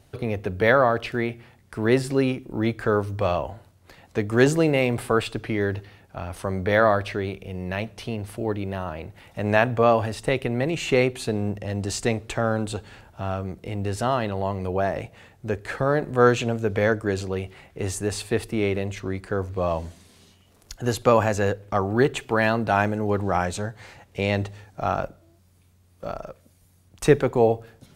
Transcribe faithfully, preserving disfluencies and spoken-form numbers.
Looking at the Bear Archery Grizzly Recurve Bow. The Grizzly name first appeared uh, from Bear Archery in nineteen forty-nine, and that bow has taken many shapes and, and distinct turns um, in design along the way. The current version of the Bear Grizzly is this fifty-eight inch recurve bow. This bow has a, a rich brown diamond wood riser and uh, uh, typical